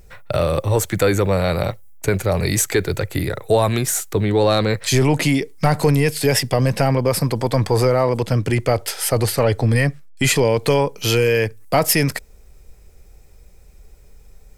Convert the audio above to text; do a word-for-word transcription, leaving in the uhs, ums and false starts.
uh, hospitalizovaná na centrálnej iske, to je taký O A M I S, to my voláme. Čiže Luky, nakoniec, ja si pamätám, lebo ja som to potom pozeral, lebo ten prípad sa dostal aj ku mne. Išlo o to, že pacient